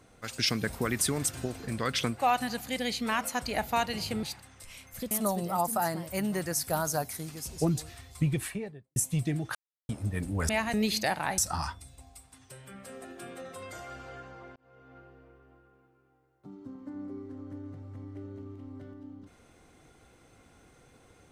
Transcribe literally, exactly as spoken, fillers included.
Zum Beispiel schon der Koalitionsbruch in Deutschland. Abgeordnete Friedrich Merz hat die erforderliche Hoffnung auf ein Ende des Gaza-Krieges. Und wie gefährdet ist die Demokratie in den U S A? Mehrheit nicht erreicht.